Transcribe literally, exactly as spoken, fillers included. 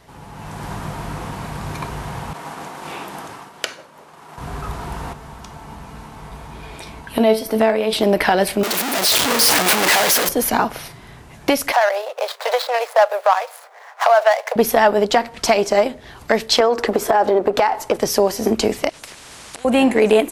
You'll notice the variation in the colours from the vegetables and from the curry sauce itself. This curry is traditionally served with rice, however it could be served with a jacket potato, or if chilled could be served in a baguette if the sauce isn't too thick. All the ingredients